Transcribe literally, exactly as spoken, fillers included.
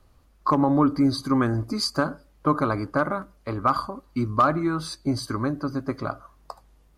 Como multiinstrumentista, toca la guitarra, el bajo y varios instrumentos de teclado.